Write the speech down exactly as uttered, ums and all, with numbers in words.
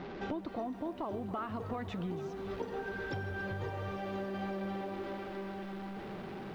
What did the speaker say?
ponto com ponto a u barra português.